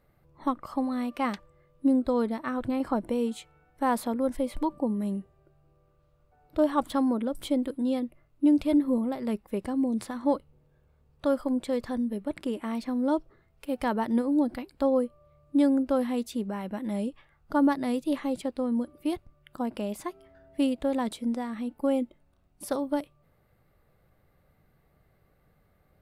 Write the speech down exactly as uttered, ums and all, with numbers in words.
Hoặc không ai cả, nhưng tôi đã out ngay khỏi page và xóa luôn Facebook của mình. Tôi học trong một lớp chuyên tự nhiên, nhưng thiên hướng lại lệch về các môn xã hội. Tôi không chơi thân với bất kỳ ai trong lớp, kể cả bạn nữ ngồi cạnh tôi, nhưng tôi hay chỉ bài bạn ấy, còn bạn ấy thì hay cho tôi mượn viết, coi ké sách, vì tôi là chuyên gia hay quên. Dẫu vậy,